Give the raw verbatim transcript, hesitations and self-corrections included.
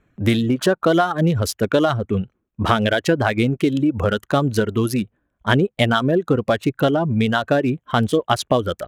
दिल्लीच्या कला आनी हस्तकला हातूंत, भांगराच्या धागेन केल्लीं भरतकाम जरदोझी आनी एनामेल करपाची कला मीनाकारी हांचो आस्पाव जाता.